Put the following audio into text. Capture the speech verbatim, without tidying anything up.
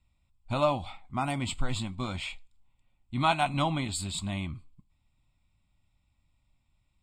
Hello, my name is President Bush. You might not know me as this name,